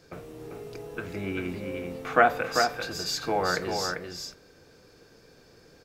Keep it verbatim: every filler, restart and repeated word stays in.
The preface, preface to the score, to the score is, is